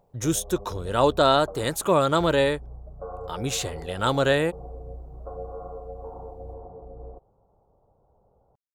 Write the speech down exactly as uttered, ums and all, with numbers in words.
ज्युस्त खंय रावता तेंच कळना मरे. आमी शेणले ना मरे?